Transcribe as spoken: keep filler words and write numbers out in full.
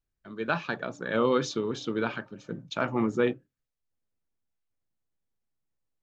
كان بيضحك اصلا، هو وشه وشه بيضحك في الفيلم، مش عارف هم ازاي.